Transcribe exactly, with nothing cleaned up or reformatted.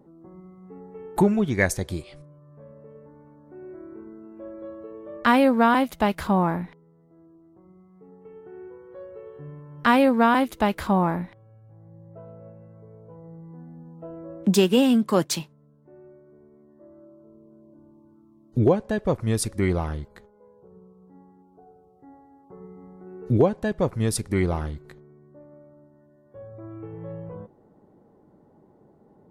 ¿Cómo llegaste aquí? I arrived by car. I arrived by car. Llegué en coche. What type of music do you like? What type of music do you like?